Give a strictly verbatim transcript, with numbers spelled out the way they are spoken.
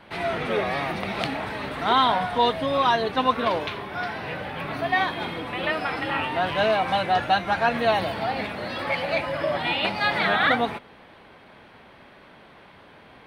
Ah, coach అది ఎట్లా మొక్కినావు మరి దాని ప్రకారం చేయాలి ఎట్లా మొక్క